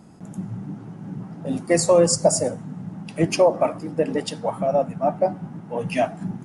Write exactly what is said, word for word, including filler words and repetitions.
El queso es casero, hecho a partir de leche cuajada de vaca o yak.